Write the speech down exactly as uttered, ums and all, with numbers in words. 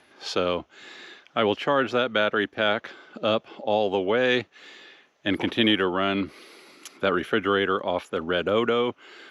So I will charge that battery pack up all the way and continue to run that refrigerator off the Red Odo.